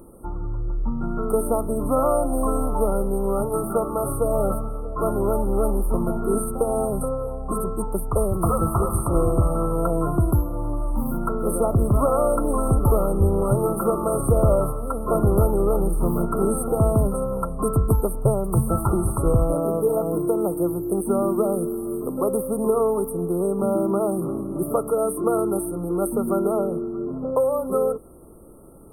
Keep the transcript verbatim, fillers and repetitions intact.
Cause I'll be running, running, running from myself. Running, running, running from a distance. Need to beat the stand, make a success. Cause I'll be running, running, running from myself. Running, running, running from a distance. Need to beat the stand, make a success. Every day I pretend like everything's alright. Nobody should know what's in my mind. If I cross my, not to me, myself and I. Oh no.